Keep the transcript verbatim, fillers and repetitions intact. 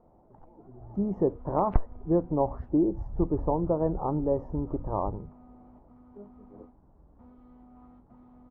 Diese Tracht wird noch stets zu besonderen Anlässen getragen.